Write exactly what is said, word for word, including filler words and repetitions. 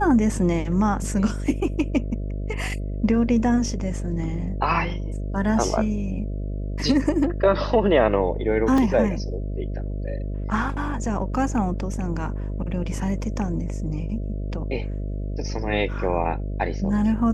なんですね。まあ、すごい料理男子ですね。はい。素晴らあ、まあ、しい。実家の方にあの、いろいろ機材がはいはい。揃っていたので、ああ、じゃあお母さんお父さんがお料理されてたんですね、きっと。え、ちょっとその影響はありそうです。なるほど。